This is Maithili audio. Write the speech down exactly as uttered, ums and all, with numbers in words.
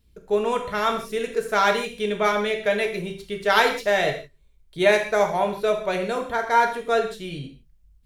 कोनो ठाम सिल्क साड़ी किनबामे कनेक हिचकिचाइ छथि, किएक तऽ हमसभ पहिनहुँ ठका चुकल छी।